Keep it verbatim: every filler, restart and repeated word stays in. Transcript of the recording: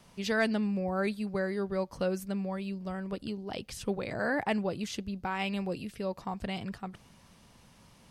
And the more you wear your real clothes, the more you learn what you like to wear and what you should be buying and what you feel confident and comfortable.